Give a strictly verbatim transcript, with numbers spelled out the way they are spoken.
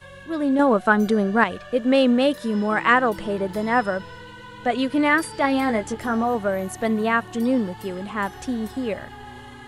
really know if I'm doing right. It may make you more addlepated than ever, but you can ask Diana to come over and spend the afternoon with you and have tea here.